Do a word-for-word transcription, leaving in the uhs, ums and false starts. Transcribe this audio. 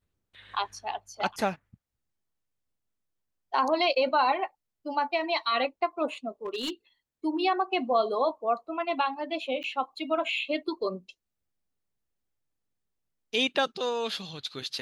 আচ্ছা আচ্ছা। আচ্ছা। তাহলে এবার তোমাকে আমি আরেকটা প্রশ্ন করি। তুমি আমাকে বলো, বর্তমানে বাংলাদেশের সবচেয়ে বড় সেতু কোনটি? এইটা তো সহজ কোশ্চেন।